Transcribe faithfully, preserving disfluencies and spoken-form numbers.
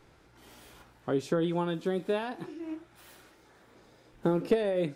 Are you sure you want to drink that? Mm-hmm. Okay.